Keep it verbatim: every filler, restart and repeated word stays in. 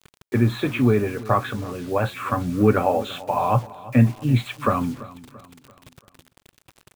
It is situated approximately west from Woodhall Spa and east from